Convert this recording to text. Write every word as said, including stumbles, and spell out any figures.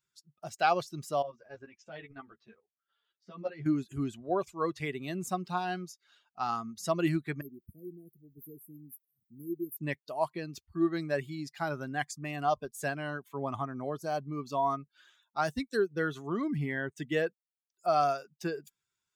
establish themselves as an exciting number two. Somebody who's who's worth rotating in sometimes. Um, somebody who could maybe play multiple positions. Maybe it's Nick Dawkins proving that he's kind of the next man up at center for when Hunter Norzad moves on. I think there there's room here to get uh, to